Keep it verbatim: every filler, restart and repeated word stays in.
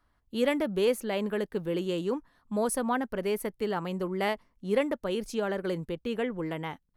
இரண்டு பேஸ்லைன்களுக்கு வெளியேயும் மோசமான பிரதேசத்தில் அமைந்துள்ள இரண்டு பயிற்சியாளர்களின் பெட்டிகள் உள்ளன.